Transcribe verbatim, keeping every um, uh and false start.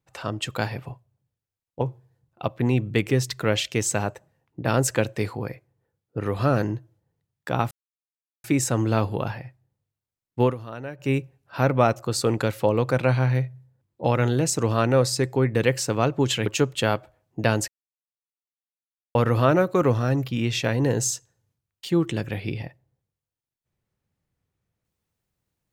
थाम चुका है वो ओ अपनी बिगेस्ट क्रश के साथ डांस करते हुए रूहान काफी संभला हुआ है। वो रूहाना की हर बात को सुनकर फॉलो कर रहा है और अनलेस रूहाना उससे कोई डायरेक्ट सवाल पूछ रही चुपचाप डांस, और रूहाना को रूहान की ये शाइनेस क्यूट लग रही है।